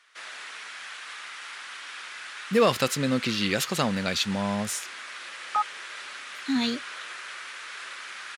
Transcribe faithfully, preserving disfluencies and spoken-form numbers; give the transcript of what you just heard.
ではふたつめの記事、安子さんお願いします。はい。